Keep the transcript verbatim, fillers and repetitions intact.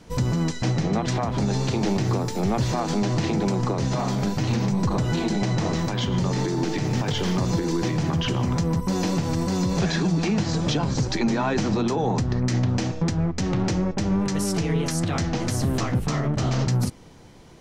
You're not far from the kingdom of God. You're not far from the kingdom of God. Far from the kingdom of God. Kingdom of God. I shall not be with you. I shall not be with you much longer. But who is just in the eyes of the Lord? Mysterious darkness far, far above.